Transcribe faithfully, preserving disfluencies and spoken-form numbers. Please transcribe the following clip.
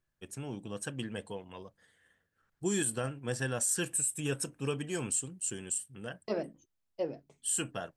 hareketini uygulatabilmek olmalı. Bu yüzden mesela sırt üstü yatıp durabiliyor musun suyun üstünde? Evet. Evet. Süper.